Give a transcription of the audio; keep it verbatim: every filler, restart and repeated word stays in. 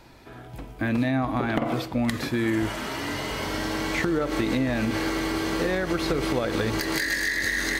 And now I am just going to true up the end ever so slightly.